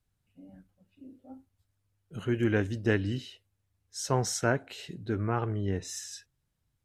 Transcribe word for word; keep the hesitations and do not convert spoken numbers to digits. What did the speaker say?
Rue de la Vidalie, Sansac-de-Marmiesse